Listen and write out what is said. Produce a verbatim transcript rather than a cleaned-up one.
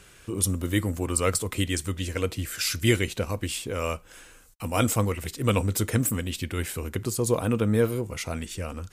so eine Bewegung, wo du sagst, okay, die ist wirklich relativ schwierig, da habe ich äh, am Anfang oder vielleicht immer noch mit zu kämpfen, wenn ich die durchführe. Gibt es da so ein oder mehrere? Wahrscheinlich ja, ne?